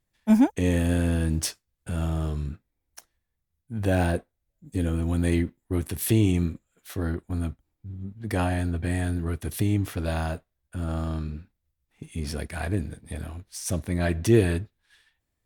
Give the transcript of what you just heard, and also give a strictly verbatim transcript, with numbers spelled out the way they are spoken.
Mhm. and um, that you know when they wrote the theme for when the, the guy in the band wrote the theme for that, um, he's like, I didn't, you know, something I did,